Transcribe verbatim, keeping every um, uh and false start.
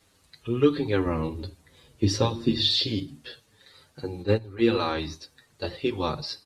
Looking around, he saw this sheep and then realized that he was